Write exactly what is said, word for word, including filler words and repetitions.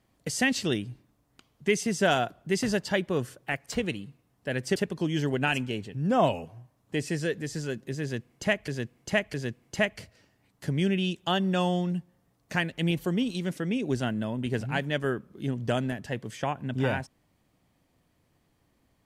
essentially, this is a this is a type of activity that a typical user would not engage in. No, this is a this is a this is a tech is a tech is a tech community unknown kind of. I mean, for me, even for me, it was unknown because mm-hmm. I've never you know done that type of shot in the yeah. past.